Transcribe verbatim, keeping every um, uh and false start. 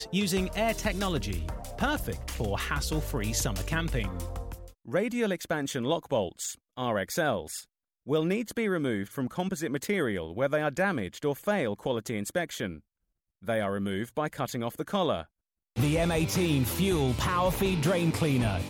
using air technology, perfect for hassle-free summer camping. Radial expansion lock bolts, R X Ls, will need to be removed from composite material where they are damaged or fail quality inspection. They are removed by cutting off the collar. The M eighteen Fuel Power Feed Drain Cleaner